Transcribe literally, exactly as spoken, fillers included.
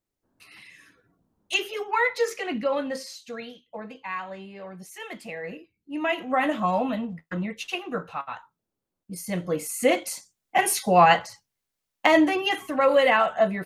If you weren't just going to go in the street or the alley or the cemetery, you might run home and go in your chamber pot. You simply sit and squat, and then you throw it out of your